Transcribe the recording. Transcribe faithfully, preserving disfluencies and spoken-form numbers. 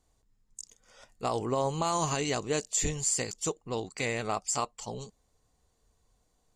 流浪貓喺又一村石竹路嘅垃圾桶